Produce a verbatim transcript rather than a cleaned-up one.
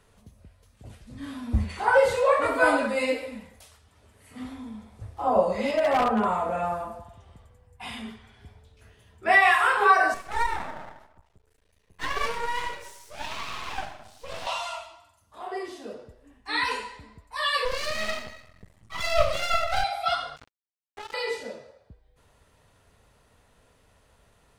Carly, you working from the bed? Oh, hell no, dog. Man, I'm hot as hell. I ain't ready shit. Shit. Alicia. Hey. Hey, man. Hey, man. What the fuck? Alicia.